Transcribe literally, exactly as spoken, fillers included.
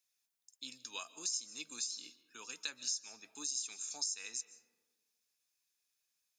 Il doit aussi négocier le rétablissement des positions françaises